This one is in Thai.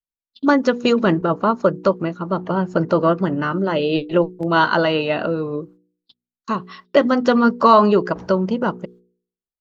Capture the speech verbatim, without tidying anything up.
มันจะฟีลเหมือนแบบว่าฝนตกไหมคะแบบว่าฝนตกแล้วเหมือนน้ำไหลลงมาอะไรอย่างเงี้ยเออค่ะแต่มันจะมากองอยู่กับตรงที่แบบ